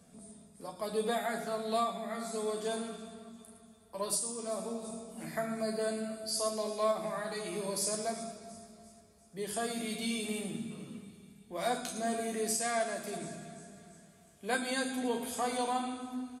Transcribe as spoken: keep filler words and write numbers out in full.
لقد بعث الله عز وجل رسوله محمدا صلى الله عليه وسلم بخير دين وأكمل رسالة، لم يترك خيرا